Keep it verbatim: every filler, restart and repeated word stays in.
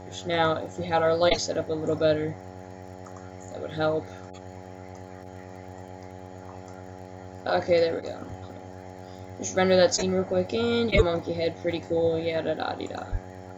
Which now, if we had our light set up a little better, that would help. Okay, there we go. Just render that scene real quick in. Yeah, monkey head, pretty cool. Yeah, da da da da.